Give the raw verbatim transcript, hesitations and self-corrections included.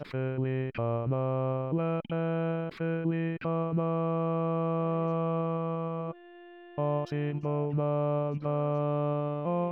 Sweetama, Sweetama, Osinbomamba.